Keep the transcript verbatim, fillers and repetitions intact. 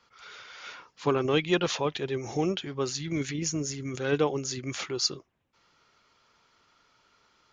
Voller Neugierde folgt er dem Hund über sieben Wiesen, sieben Wälder und sieben Flüsse.